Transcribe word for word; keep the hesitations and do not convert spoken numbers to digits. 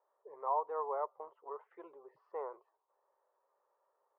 and all their weapons were filled with sand.